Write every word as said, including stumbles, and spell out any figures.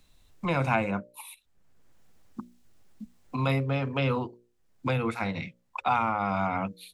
แมวไทยครับไม่ไม่ไม่รู้ไม่รู้ไทยไหนอ่า